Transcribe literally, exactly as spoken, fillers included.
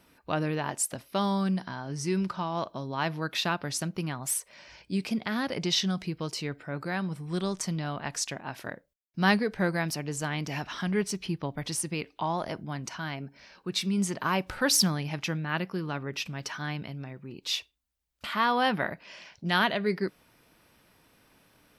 Whether that's the phone, a Zoom call, a live workshop, or something else, you can add additional people to your program with little to no extra effort. My group programs are designed to have hundreds of people participate all at one time, which means that I personally have dramatically leveraged my time and my reach. However, not every group